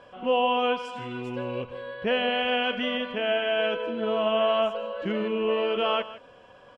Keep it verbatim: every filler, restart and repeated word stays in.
Morstu pevitet natura